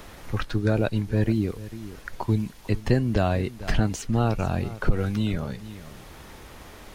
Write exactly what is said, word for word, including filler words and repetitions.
Portugala Imperio kun etendaj transmaraj kolonioj.